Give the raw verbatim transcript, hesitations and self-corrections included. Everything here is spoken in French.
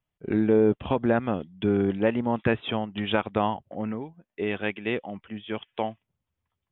Le problème de l'alimentation du jardin en eau est réglé en plusieurs temps.